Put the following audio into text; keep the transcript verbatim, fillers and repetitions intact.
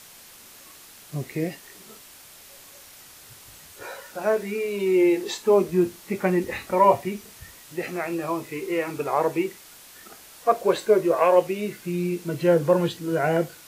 اوكي. فهذه الاستوديو التقني الاحترافي اللي احنا عندنا هون في اي ام بالعربي. اقوى استوديو عربي في مجال برمجة الالعاب